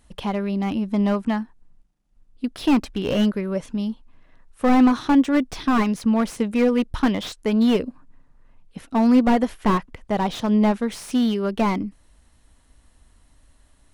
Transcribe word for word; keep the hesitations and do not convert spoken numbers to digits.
Ekaterina Ivanovna. You can't be angry with me, for I'm a hundred times more severely punished than you, if only by the fact that I shall never see you again.